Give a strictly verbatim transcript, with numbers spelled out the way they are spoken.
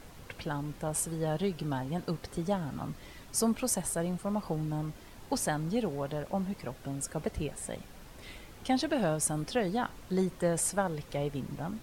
fortplantas via ryggmärgen upp till hjärnan som processar informationen och sen ger order om hur kroppen ska bete sig. Kanske behövs en tröja, lite svalka i vinden